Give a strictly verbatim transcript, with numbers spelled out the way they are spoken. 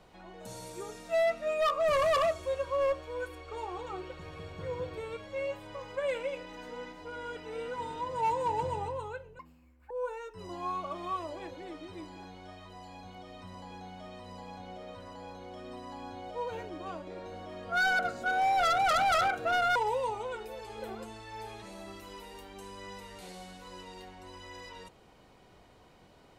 You give me hope when hope was gone. You give me strength to journey on. Who am I? Who am I? I'm sure born.